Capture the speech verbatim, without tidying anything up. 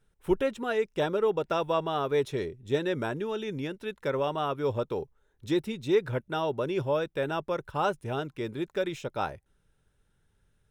ફૂટેજમાં એક કૅમેરો બતાવવામાં આવે છે જેને મેન્યુઅલી નિયંત્રિત કરવામાં આવ્યો હતો જેથી જે ઘટનાઓ બની હોય તેના પર ખાસ ધ્યાન કેન્દ્રિત કરી શકાય.